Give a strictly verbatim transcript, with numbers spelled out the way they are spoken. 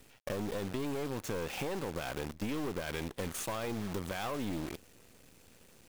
And and being able to handle that and deal with that and, and find the value